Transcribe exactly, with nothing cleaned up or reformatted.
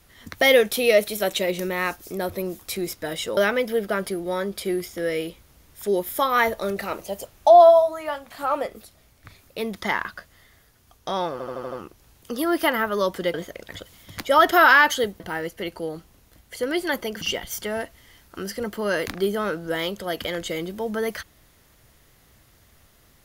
Better tier is just a treasure map, nothing too special. So that means we've gone to one, two, three, four, five uncommons. That's all the uncommons in the pack. Um, here we kind of have a little predicament thing, actually. Jolly Pirate, actually, Pirate is pretty cool. For some reason, I think of Jester. I'm just gonna put, these aren't ranked, like, interchangeable, but they